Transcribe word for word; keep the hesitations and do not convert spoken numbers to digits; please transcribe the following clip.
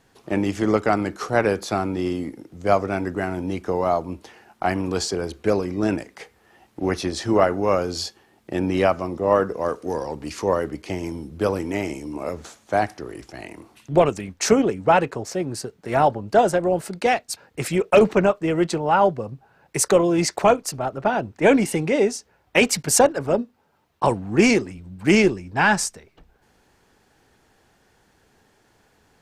And if you look on the credits on the Velvet Underground and Nico album, I'm listed as Billy Linick, which is who I was in the avant-garde art world before I became Billy Name of Factory fame. One of the truly radical things that the album does, everyone forgets. If you open up the original album, it's got all these quotes about the band. The only thing is, eighty percent of them are really, really nasty.